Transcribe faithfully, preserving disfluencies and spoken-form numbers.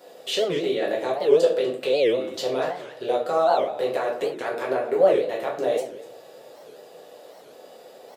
เชื่อมอยู่ดีนะครับไม่ว่าจะเป็นเกมใช่ไหมแล้วก็เป็นการติดการพนันด้วยนะครับใน